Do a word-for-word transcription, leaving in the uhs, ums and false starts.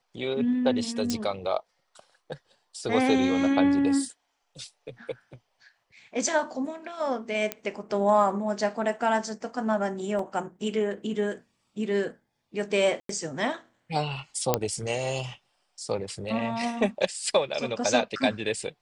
ゆうったりした時ん。間が過えごせるような感じでー、す。え、じゃあ、コモンローでってことは、もうじゃあこれからずっとカナダにいようか、いる、いる、いる予定ですよね。ああ、そうですね。そうですね。ああ、そうなるそっかのかなって感そっか。じです。